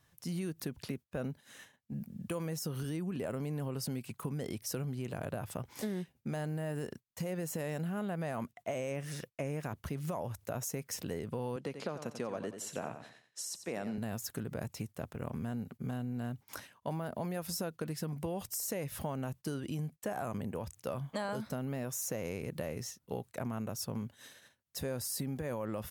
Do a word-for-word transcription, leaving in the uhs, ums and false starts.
YouTube-klippen, de är så roliga, de innehåller så mycket komik så de gillar jag därför. Mm. Men eh, tv-serien handlar mer om er, era privata sexliv och det är, det är klart, klart att jag var lite sådär spänd när jag skulle börja titta på dem. Men, men eh, om, man, om jag försöker liksom bortse från att du inte är min dotter ja. utan mer se dig och Amanda som två symboler